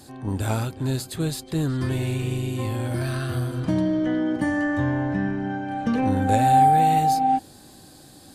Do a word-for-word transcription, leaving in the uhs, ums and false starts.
Darkness twisting me around. There